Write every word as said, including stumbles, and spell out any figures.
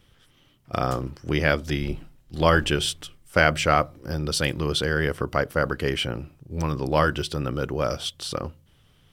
Um, we have the largest fab shop in the Saint Louis area for pipe fabrication, one of the largest in the Midwest. So